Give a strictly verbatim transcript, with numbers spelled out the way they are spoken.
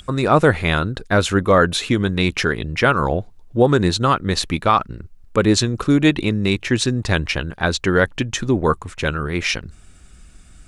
On the other hand, as regards human nature in general, woman is not misbegotten, but is included in nature's intention as directed to the work of generation.